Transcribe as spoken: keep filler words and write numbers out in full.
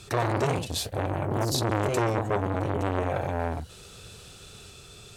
kleine dingetjes. Uh, dat is een thema van die... Uh,